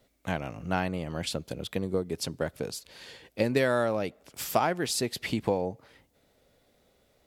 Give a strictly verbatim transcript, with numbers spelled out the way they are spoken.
I don't know, nine a.m. or something. I was going to go get some breakfast. And there are like five or six people